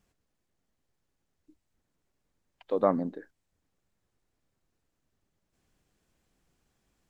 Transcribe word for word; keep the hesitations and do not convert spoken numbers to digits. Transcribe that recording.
Totalmente.